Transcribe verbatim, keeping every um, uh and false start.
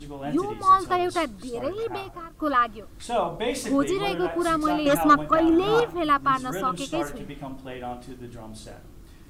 यो मल त एउटा धेरै बेकारको लाग्यो खोजिरहेको कुरा मैले यसमा कहिल्यै फेला पार्न सकेकै छु